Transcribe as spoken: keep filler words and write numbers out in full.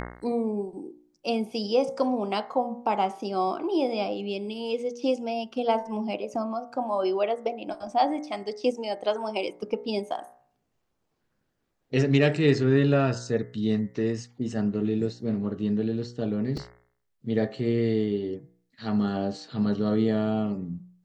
mm, en sí es como una comparación y de ahí viene ese chisme de que las mujeres somos como víboras venenosas echando chisme a otras mujeres. ¿Tú qué piensas? Es- mira que eso de las serpientes pisándole los, bueno, mordiéndole los talones, mira que jamás, jamás lo había,